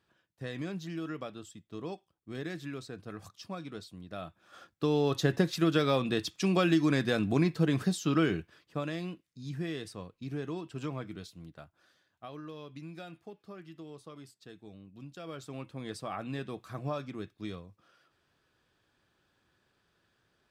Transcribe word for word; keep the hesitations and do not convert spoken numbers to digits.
대면 진료를 받을 수 있도록 외래진료센터를 확충하기로 했습니다. 또 재택치료자 가운데 집중관리군에 대한 모니터링 횟수를 현행 이 회에서 일 회로 조정하기로 했습니다. 아울러 민간 포털 지도 서비스 제공, 문자 발송을 통해서 안내도 강화하기로 했고요.